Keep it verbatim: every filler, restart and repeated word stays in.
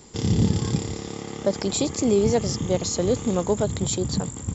подключить телевизор сбер салют не могу подключиться